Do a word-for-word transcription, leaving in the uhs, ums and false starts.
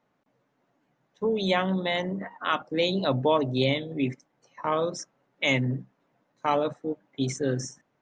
Two young men are playing a board game with tiles and colorful pieces.